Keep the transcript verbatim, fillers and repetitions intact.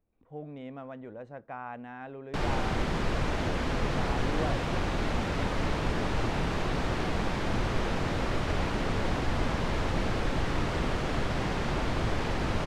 พรุ่งนี้มันวันหยุดราชการนะรู้หรือยังด้วย